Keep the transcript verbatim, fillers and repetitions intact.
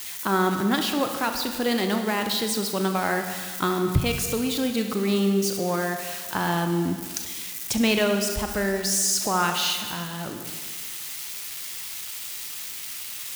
Um, I'm not sure what crops we put in. I know radishes was one of our um, picks, but we usually do greens or um, tomatoes, peppers, squash. Uh,